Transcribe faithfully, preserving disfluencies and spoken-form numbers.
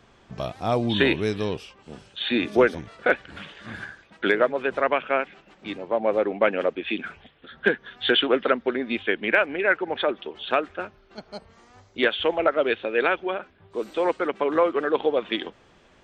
A uno, sí. B dos. Sí, bueno, sí. Plegamos de trabajar y nos vamos a dar un baño a la piscina. Se sube el trampolín y dice, mirad, mirad cómo salto. Salta y asoma la cabeza del agua con todos los pelos para un lado y con el ojo vacío.